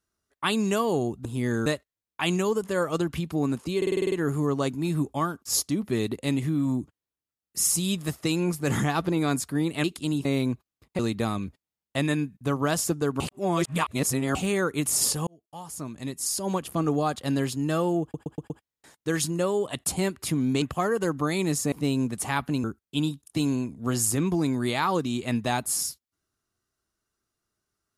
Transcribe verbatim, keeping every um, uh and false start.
I know here that I know that there are other people in the theater who are like me, who aren't stupid and who see the things that are happening on screen and make anything really dumb. And then the rest of their brain, oh, it's in their hair. It's so awesome and it's so much fun to watch. And there's no, there's no attempt to make part of their brain is something that's happening or anything resembling reality, and that's